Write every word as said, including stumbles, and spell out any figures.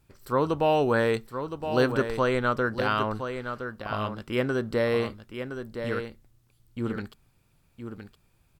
Throw the ball away. Throw the ball live away. to play another live down. Live to play another down. Um, at the end of the day, um, at the end of the day, you would have been, you would have been.